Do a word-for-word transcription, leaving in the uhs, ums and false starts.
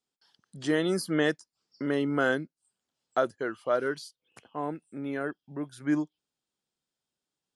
Jennings met Maiman at her father's home near Brooksville.